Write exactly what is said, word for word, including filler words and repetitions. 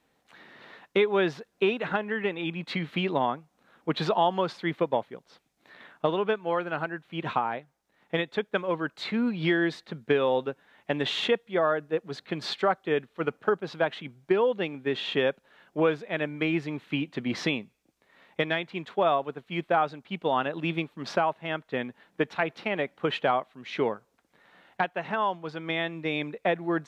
It was eight hundred eighty-two feet long, which is almost three football fields, a little bit more than one hundred feet high, and it took them over two years to build, and the shipyard that was constructed for the purpose of actually building this ship was an amazing feat to be seen. In nineteen twelve, with a few thousand people on it, leaving from Southampton, the Titanic pushed out from shore. At the helm was a man named Edward